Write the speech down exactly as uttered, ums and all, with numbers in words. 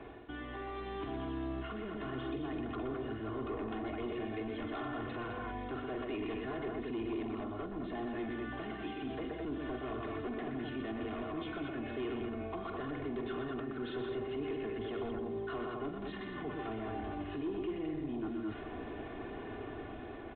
Früher war ich immer in großer Sorge um meine Eltern, wenn ich auf Arbeit war. Doch seit sie der Tagespflege im Haus Sonnenschein sind, weiß ich sie bestens versorgt und kann mich wieder mehr auf mich konzentrieren. Auch dank dem betreuenden Zuschuss der Pflegeversicherung. Haus Sonnenschein Hochfeier. Pflege minus